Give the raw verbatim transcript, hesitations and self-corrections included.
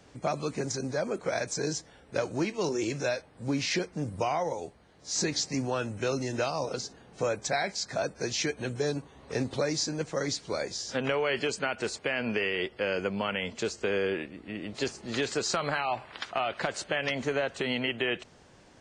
Republicans and Democrats is that we believe that we shouldn't borrow sixty-one billion dollars for a tax cut that shouldn't have been in place in the first place. And no way just not to spend the uh, the money, just to just just to somehow uh, cut spending to that. So you need to.